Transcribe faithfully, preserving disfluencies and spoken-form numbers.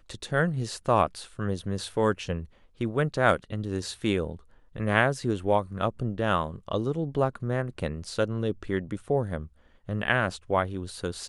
To turn his thoughts from his misfortune, he went out into this field, and as he was walking up and down, a little black mannikin suddenly appeared before him, and asked why he was so sad.